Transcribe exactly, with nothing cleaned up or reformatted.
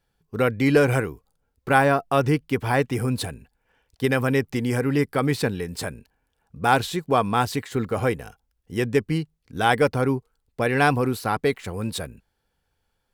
र डिलरहरू प्रायः अधिक किफायती हुन्छन् किनभने तिनीहरूले कमिसन लिन्छन्, वार्षिक वा मासिक शुल्क होइन, यद्यपि लागतहरू परिणामहरू सापेक्ष हुन्छन्।